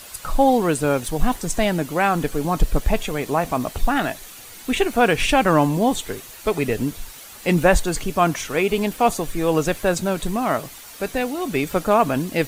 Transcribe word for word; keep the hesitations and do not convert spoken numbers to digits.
Coal reserves will have to stay in the ground if we want to perpetuate life on the planet. We should have heard a shudder on Wall Street, but we didn't. Investors keep on trading in fossil fuel as if there's no tomorrow, but there will be for carbon if